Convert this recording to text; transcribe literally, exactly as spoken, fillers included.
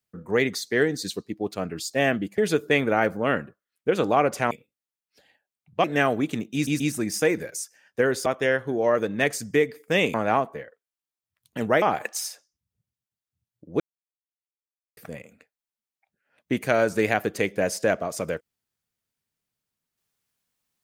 great experiences for people to understand. Because here's the thing that I've learned. There's a lot of talent. But now we can e- easily say this. There's out there who are the next big thing out there. And right odds with thing. Because they have to take that step outside their